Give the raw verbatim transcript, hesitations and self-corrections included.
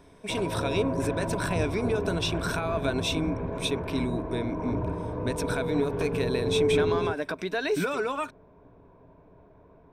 שנבחרים זה בעצם חייבים להיות אנשים חרה ואנשים שהם כאילו בעצם חייבים להיות כאלה אנשים שהמעמד הקפיטליסטי. לא, לא רק